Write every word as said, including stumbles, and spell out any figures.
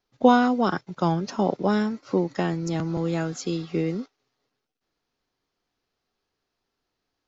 瓜灣港舵灣附近有無幼稚園？